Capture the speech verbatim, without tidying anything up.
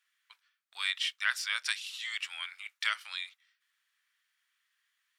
which that's that's a huge one. You definitely